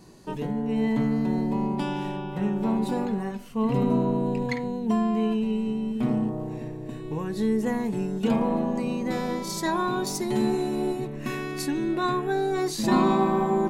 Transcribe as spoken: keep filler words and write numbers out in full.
边边远方传来风笛，我只在意有你的消息，城堡会爱手